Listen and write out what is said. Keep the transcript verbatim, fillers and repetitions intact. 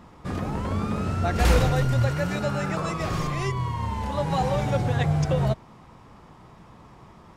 Takkan dia udah ikut, takkan dia udah ikut, ikut. Belum malu, udah back to.